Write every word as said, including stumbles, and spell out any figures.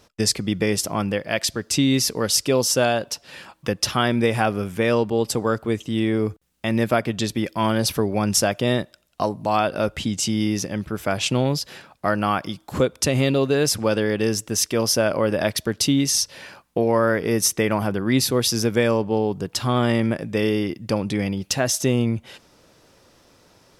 This could be based on their expertise or skill set, the time they have available to work with you. And if I could just be honest for one second, a lot of P Ts and professionals are not equipped to handle this, whether it is the skill set or the expertise, or it's they don't have the resources available, the time, they don't do any testing.